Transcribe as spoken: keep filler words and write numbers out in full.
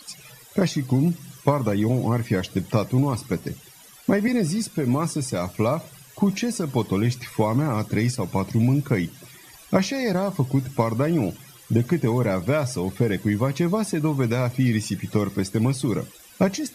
Ca și cum Pardaion ar fi așteptat un oaspete. Mai bine zis, pe masă se afla cu ce să potolești foamea a trei sau patru mâncăi. Așa era făcut Pardaion. De câte ori avea să ofere cuiva ceva, se dovedea a fi risipitor peste măsură. Acest